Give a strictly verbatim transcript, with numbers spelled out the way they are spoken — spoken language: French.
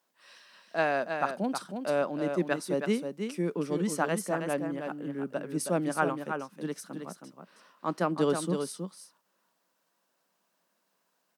Euh, par contre, euh, on était euh, persuadé qu'aujourd'hui, ça reste quand même la, le, le, le vaisseau amiral en fait, en fait, de l'extrême droite. En termes de, de ressources,